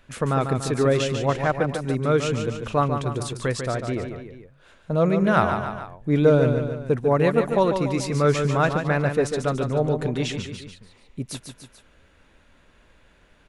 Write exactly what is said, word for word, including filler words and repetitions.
from our consideration what happened to the emotion that clung to the suppressed idea. And only now we learn that whatever quality this emotion might have manifested under normal conditions, its